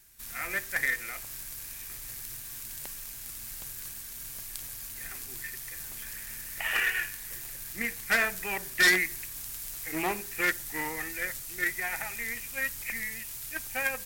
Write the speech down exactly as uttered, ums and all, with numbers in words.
Aletta heillä. Mitt farbror död, Montegård left mig, jag har lyst rätt kyss.